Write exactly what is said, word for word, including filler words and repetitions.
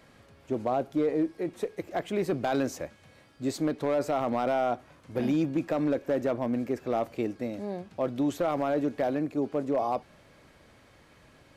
जो बात की है it's actually it's a balance है, जिसमें थोड़ा सा हमारा बिलीव भी कम लगता है जब हम इनके खिलाफ खेलते हैं, और दूसरा हमारे जो टैलेंट के ऊपर जो आप